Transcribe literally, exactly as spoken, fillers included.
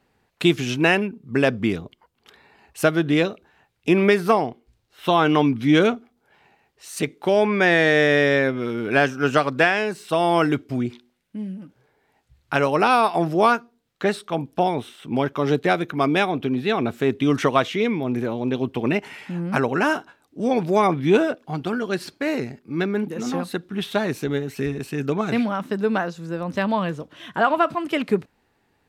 Kif jnen blabir. Ça veut dire, une maison sans un homme vieux, c'est comme euh, la, le jardin sans le puits. Mmh. Alors là, on voit qu'est-ce qu'on pense. Moi, quand j'étais avec ma mère en Tunisie, on a fait Tioul Shorashim, on est, on est retourné. Mmh. Alors là, où on voit un vieux, on donne le respect. Mais maintenant, non, c'est plus ça et c'est, c'est, c'est dommage. C'est moins, c'est dommage, vous avez entièrement raison. Alors, on va prendre quelques